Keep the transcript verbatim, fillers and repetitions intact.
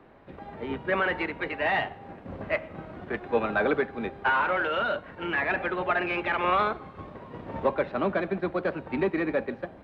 ఇప్పేమన్నా చిరిపేసిదా పెట్టుకోమని నగలు పెట్టుకునేది ఆరోళ్ళు నగలు పెట్టుకోపోవడానికి ఏం కరమో ఒక్క క్షణం కనిపించకపోతే అసలు తిండే తినేది కాదు తెలుసా